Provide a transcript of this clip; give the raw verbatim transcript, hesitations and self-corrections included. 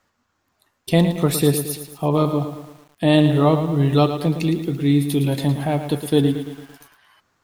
Kent persists, however, and Rob reluctantly agrees to let him have the filly.